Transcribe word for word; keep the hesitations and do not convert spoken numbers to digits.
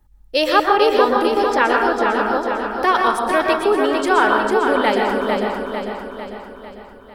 ଏହାପରେ ବନ୍ଧୁକ ଚାଳକ ଜଣକ ତା ଅସ୍ତ୍ରଟିକୁ ନିଜ ଆଡ଼କୁ ବୁଲାଇଥିଲା।